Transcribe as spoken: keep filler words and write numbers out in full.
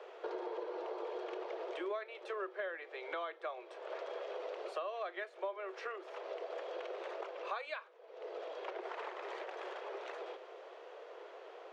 Do I need to repair anything? No, I don't. So, I guess moment of truth. Hiya!